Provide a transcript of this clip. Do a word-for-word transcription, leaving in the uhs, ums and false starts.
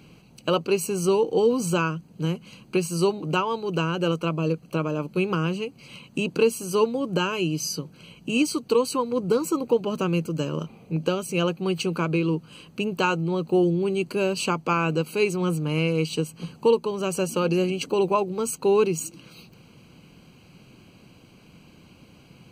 ela precisou ousar, né? Precisou dar uma mudada, ela trabalha, trabalhava com imagem e precisou mudar isso. E isso trouxe uma mudança no comportamento dela. Então, assim, ela que mantinha o cabelo pintado numa cor única, chapada, fez umas mechas, colocou uns acessórios, a gente colocou algumas cores.